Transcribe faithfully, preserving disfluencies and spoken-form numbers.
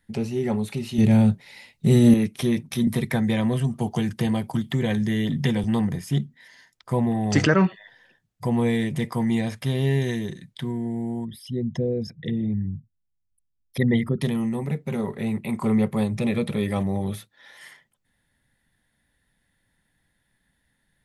Entonces, digamos, quisiera eh, que, que intercambiáramos un poco el tema cultural de, de los nombres, ¿sí? Sí, Como, claro. como de, de comidas que tú sientas em, que en México tienen un nombre, pero en, en Colombia pueden tener otro, digamos.